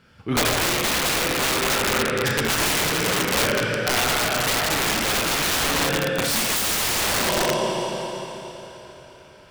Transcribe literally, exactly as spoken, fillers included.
We've got